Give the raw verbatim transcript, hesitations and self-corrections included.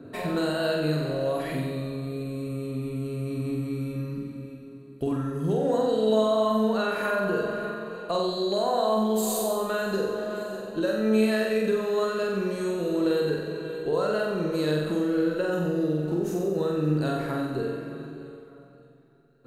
الرحمن الرحيم قل هو الله أحد الله الصمد لم يلد ولم يولد ولم يكن له كفوا أحد